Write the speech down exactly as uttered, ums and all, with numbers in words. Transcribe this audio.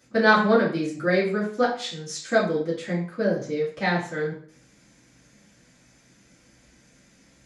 But not one of these grave reflections troubled the tranquillity of Catherine.